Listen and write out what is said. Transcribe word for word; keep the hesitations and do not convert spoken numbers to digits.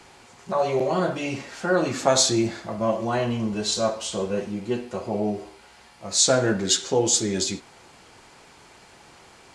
Now you want to be fairly fussy about lining this up so that you get the hole uh, centered as closely as you can.